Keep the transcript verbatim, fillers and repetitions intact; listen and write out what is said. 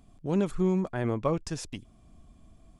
one of whom I am about to speak.